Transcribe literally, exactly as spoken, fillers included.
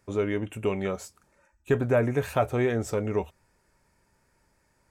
بازاریابی تو دنیاست که به دلیل خطای انسانی رخ